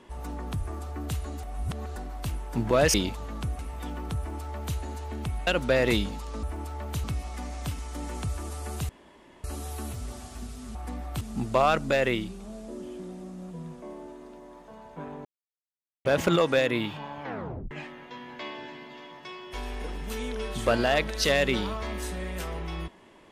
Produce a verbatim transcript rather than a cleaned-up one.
Berry, berry, barberry, buffalo berry, black cherry,